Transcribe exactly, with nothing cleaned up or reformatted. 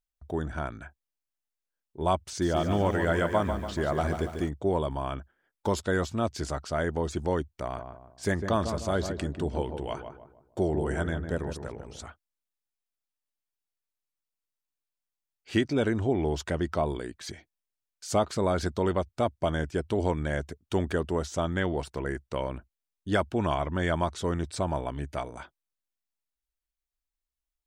kuin hän. Lapsia, nuoria ja vanhuksia lähetettiin kuolemaan, koska jos Natsi-Saksa ei voisi voittaa, sen kansa saisikin tuhoutua, kuului hänen perustelunsa. Hitlerin hulluus kävi kalliiksi. Saksalaiset olivat tappaneet ja tuhonneet tunkeutuessaan Neuvostoliittoon, ja puna-armeija maksoi nyt samalla mitalla.